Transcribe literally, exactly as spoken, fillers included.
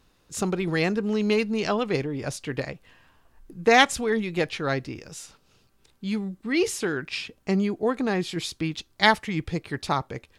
somebody randomly made in the elevator yesterday. That's where you get your ideas. You research and you organize your speech after you pick your topic.